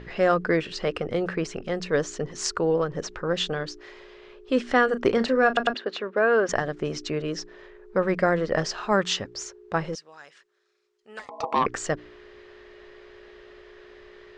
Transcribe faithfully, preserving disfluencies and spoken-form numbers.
Hale grew to take an increasing interest in his school and his parishioners, he found that the interruptions which arose out of these duties were regarded as hardships by his wife, not to be accepted.